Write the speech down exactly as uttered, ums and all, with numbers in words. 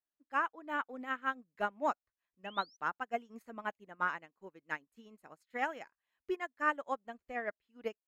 kauna-unahang gamot na magpapagaling sa mga tinamaan ng COVID nineteen sa Australia, pinagkaloob ng Therapeutic